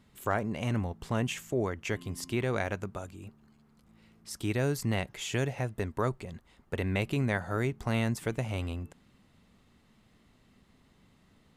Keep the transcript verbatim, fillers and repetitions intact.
Frightened Animal plunged forward, jerking Skeeto out of the buggy. Skeeto's neck should have been broken, but in making their hurried plans for the hanging,